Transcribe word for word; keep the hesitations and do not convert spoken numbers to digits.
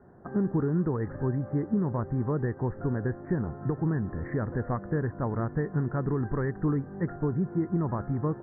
În curând, o expoziție inovativă de costume de scenă, documente și artefacte restaurate în cadrul proiectului Expoziție inovativă